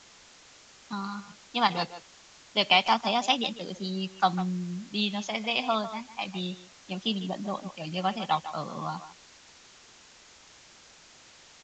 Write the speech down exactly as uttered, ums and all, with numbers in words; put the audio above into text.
Ờ, nhưng mà được được cái tao thấy là sách điện tử thì cầm đi nó sẽ dễ hơn á, tại vì nhiều khi mình bận rộn kiểu như có thể đọc ở